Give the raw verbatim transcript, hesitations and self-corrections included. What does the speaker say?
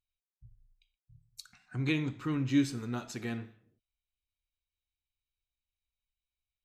I'm getting the prune juice in the nuts again.